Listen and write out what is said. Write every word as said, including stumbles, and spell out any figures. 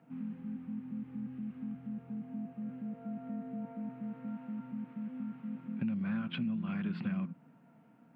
And imagine the light is now